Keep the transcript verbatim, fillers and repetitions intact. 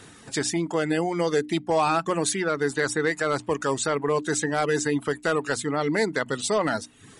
H cinco N uno de tipo A, conocida desde hace décadas por causar brotes en aves e infectar ocasionalmente a personas.